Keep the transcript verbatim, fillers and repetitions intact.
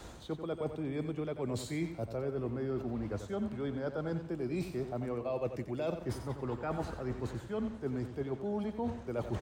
por la cual estoy viviendo, yo la conocí a través de los medios de comunicación. Yo inmediatamente le dije a mi abogado particular que nos colocamos a disposición del Ministerio Público, de la Justicia.